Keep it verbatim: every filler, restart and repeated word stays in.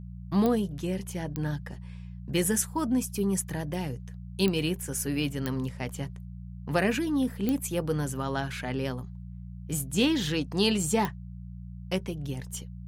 Мо и Герти, однако, безысходностью не страдают и мириться с увиденным не хотят. Выражение их лиц я бы назвала ошалелым. «Здесь жить нельзя!» — это Герти.